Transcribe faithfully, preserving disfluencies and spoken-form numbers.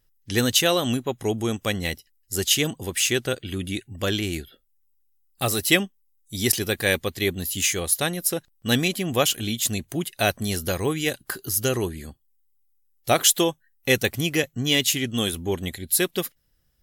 Для начала мы попробуем понять, зачем вообще-то люди болеют. А затем, если такая потребность еще останется, наметим ваш личный путь от нездоровья к здоровью. Так что эта книга не очередной сборник рецептов,